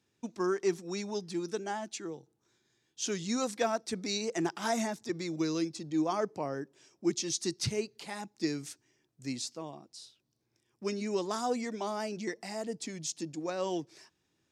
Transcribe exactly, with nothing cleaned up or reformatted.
super if we will do the natural. So you have got to be, and I have to be willing to do our part, which is to take captive these thoughts. When you allow your mind, your attitudes to dwell